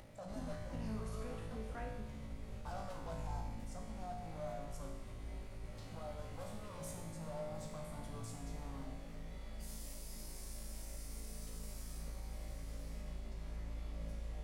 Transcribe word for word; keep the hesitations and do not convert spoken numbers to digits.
You look dreadfully frightened. I don't know what happened. Something happened where I was like, where I like, wasn't really listening to all most of my friends were listening to. And